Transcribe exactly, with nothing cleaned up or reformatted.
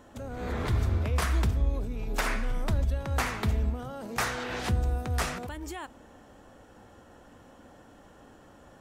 Punjab.